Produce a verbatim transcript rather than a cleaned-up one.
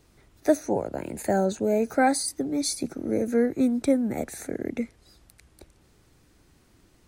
The four-lane Fellsway crosses the Mystic River into Medford.